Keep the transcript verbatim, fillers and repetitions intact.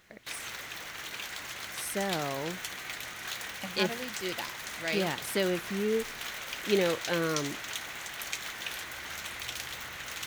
So, and how if, do we do that, right? Yeah, so if you, you know, um,